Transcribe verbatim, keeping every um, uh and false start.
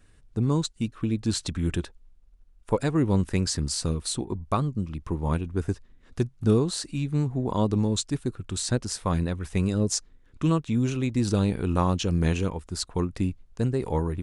the most equally distributed, for everyone thinks himself so abundantly provided with it that those even who are the most difficult to satisfy in everything else do not usually desire a larger measure of this quality than they already